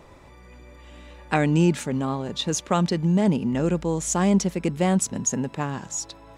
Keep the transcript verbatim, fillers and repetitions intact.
Our need for knowledge has prompted many notable scientific advancements in the past.